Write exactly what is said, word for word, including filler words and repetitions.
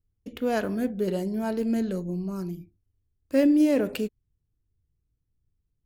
twero me bedo anywali me lobo moni pe myero kik